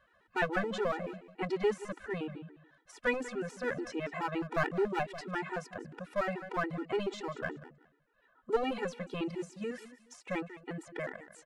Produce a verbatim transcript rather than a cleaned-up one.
My one joy, and it is supreme, springs from the certainty of having brought new life to my husband before I have borne him any children. Louis has regained his youth, strength, and spirits.